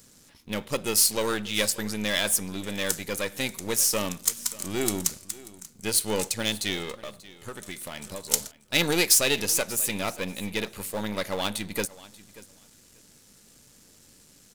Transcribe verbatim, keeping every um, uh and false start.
you know, put the slower G S springs in there, add some lube in there, because I think with some lube, this will turn into a perfectly fine puzzle. I am really excited to set this thing up and, and get it performing like I want to, because